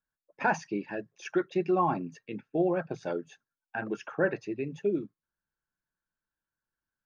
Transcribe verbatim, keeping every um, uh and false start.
Paskey had scripted lines in four episodes and was credited in two.